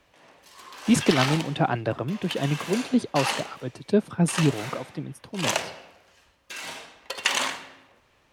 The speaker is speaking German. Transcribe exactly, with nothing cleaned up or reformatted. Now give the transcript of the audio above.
Dies gelang ihm unter anderem durch eine gründlich ausgearbeitete Phrasierung auf dem Instrument.